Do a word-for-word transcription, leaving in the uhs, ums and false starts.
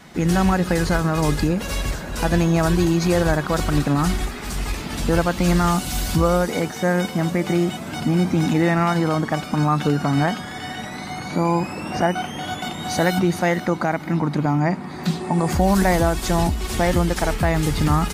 எந்த மாதிரி ஃபைல்ஸாக இருந்தாலும் ஓகே, அதை நீங்கள் வந்து ஈஸியாக இதில் ரெக்கவர் பண்ணிக்கலாம். இதில் பார்த்தீங்கன்னா word, XL, MP three, anything இது வேணாலும் இதில் வந்து கரெக்ட் பண்ணலாம்னு சொல்லியிருக்காங்க. So select select the file to கரெக்ட்னு கொடுத்துருக்காங்க. உங்கள் ஃபோனில் ஏதாச்சும் ஃபைல் வந்து கரெக்டாக இருந்துச்சுன்னா